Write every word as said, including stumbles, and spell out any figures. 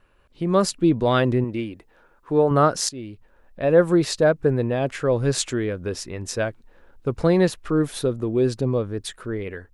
He must be blind indeed, who will not see, at every step in the natural history of this insect, the plainest proofs of the wisdom of its Creator.